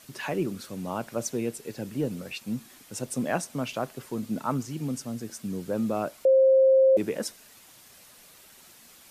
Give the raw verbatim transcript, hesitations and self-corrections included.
Beteiligungsformat, was wir jetzt etablieren möchten. Das hat zum ersten Mal stattgefunden am siebenundzwanzigsten November B B S